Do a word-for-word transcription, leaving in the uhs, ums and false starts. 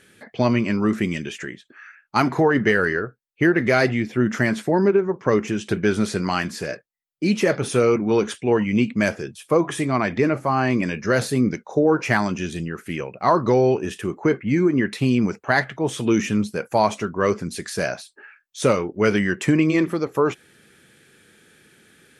plumbing and roofing industries. I'm Corey Barrier, here to guide you through transformative approaches to business and mindset. Each episode will explore unique methods, focusing on identifying and addressing the core challenges in your field. Our goal is to equip you and your team with practical solutions that foster growth and success. So, whether you're tuning in for the first